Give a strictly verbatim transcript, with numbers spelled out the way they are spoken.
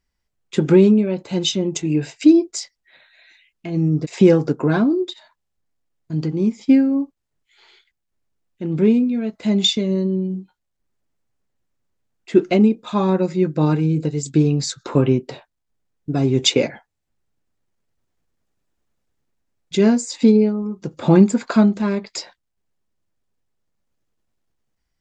to bring your attention to your feet and feel the ground underneath you. And bring your attention to any part of your body that is being supported by your chair. Just feel the points of contact